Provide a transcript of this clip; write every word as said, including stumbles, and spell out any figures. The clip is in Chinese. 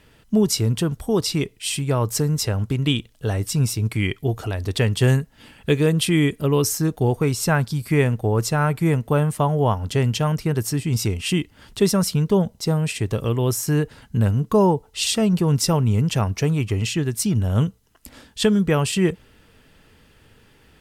目前正迫切需要增强兵力来进行与乌克兰的战争。而根据俄罗斯国会下议院国家院官方网站张贴的资讯显示，这项行动将使得俄罗斯能够善用较年长专业人士的技能。声明表示，